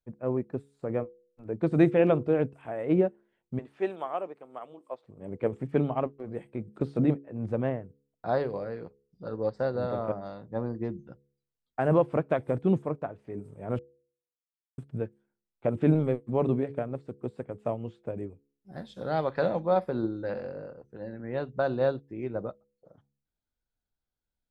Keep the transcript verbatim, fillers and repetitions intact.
قوي، قصه جامده. القصه دي فعلا طلعت حقيقيه من فيلم عربي كان معمول اصلا، يعني كان في فيلم عربي بيحكي القصه دي من زمان. ايوه ايوه، ده البؤساء ده انت فاهم. جامد جدا. انا بقى اتفرجت على الكرتون واتفرجت على الفيلم، يعني انا شفت ده. كان فيلم برضه بيحكي عن نفس القصه، كانت ساعه ونص تقريبا. ماشي، انا بكلمك بقى في ال في الانميات بقى اللي هي التقيلة بقى.